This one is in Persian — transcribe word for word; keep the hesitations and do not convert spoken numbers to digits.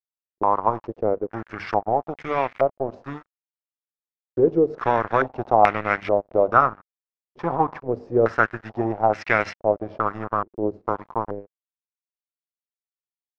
کارهایی که کرده بود که شما تو توی آخر پرسید به جز کارهایی که تا الان انجام دادم چه حکم و سیاست دیگه‌ای هست که از پادشاهی من دزدی کنه؟